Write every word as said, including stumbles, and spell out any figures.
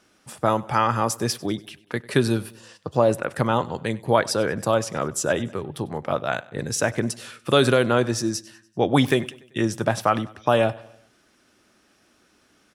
for Powerhouse this week because of the players that have come out not being quite so enticing, I would say, but we'll talk more about that in a second. For those who don't know, this is what we think is the best value player